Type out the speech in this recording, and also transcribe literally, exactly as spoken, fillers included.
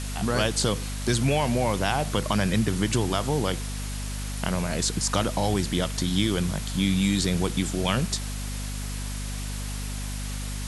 right? right? So there's more and more of that, but on an individual level, like, I don't know, man, it's, it's got to always be up to you and like you using what you've learned